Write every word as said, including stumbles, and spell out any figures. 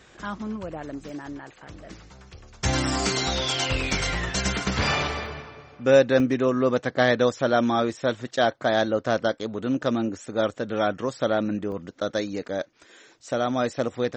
አሁን ወደ ዓለም ዜና እናልፋለን። በደምቢዶሎ በተካሄደው ሰላማዊ ሰልፍ ጫካ ያለው ታጣቂ ቡድን ከመንግስት ጋር ተደራድሮ ሰላም እንዲወርድ ተጠየቀ። ሰላማዊ ሰልፉ